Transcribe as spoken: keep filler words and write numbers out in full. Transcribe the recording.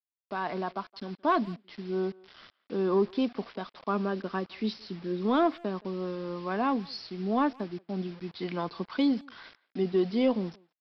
pas, elle appartient pas, donc tu veux, euh, ok, pour faire trois mois gratuits si besoin, faire, euh, voilà, ou six mois, ça dépend du budget de l'entreprise, mais de dire, on